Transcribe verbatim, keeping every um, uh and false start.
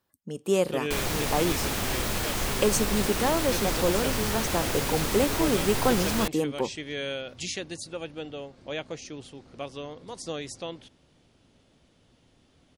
mi tierra, mi país. El significado de sus colores es bastante complejo y rico al mismo tiempo.